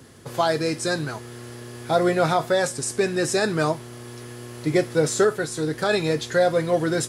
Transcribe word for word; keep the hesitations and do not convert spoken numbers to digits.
five eighths end mill. How do we know how fast to spin this end mill to get the surface or the cutting edge traveling over this